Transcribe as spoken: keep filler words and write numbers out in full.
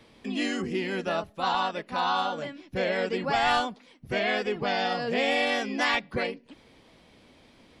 You hear the Father calling, fare thee well, fare thee well in that great